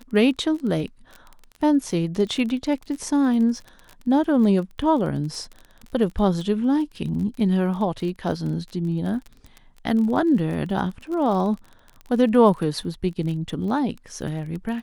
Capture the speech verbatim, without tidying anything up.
Rachel Lake fancied that she detected signs not only of tolerance, but of positive liking in her haughty cousin's demeanour, and wondered, after all, whether Dorcas was beginning to like Sir Harry Bracton.